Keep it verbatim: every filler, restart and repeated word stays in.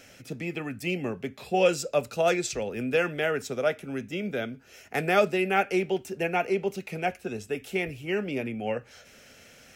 to be the Redeemer because of Klal Yisrael in their merit, so that I can redeem them. And now they're not able to, they're not able to connect to this. They can't hear me anymore.